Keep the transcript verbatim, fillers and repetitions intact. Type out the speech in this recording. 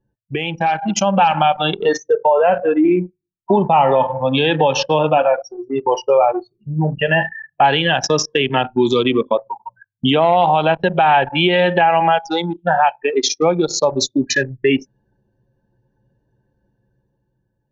به این ترتیب شما بر مبنای استفاده داری پول پرداخت می‌کنی یا یه باشگاه بدنسازی، باشگاه ورزشی ممکنه برای این اساس قیمت گذاری بخواد بکنه. یا حالت بعدی درآمدزایی میتونه حق اشتراک یا سابسکریپشن بیس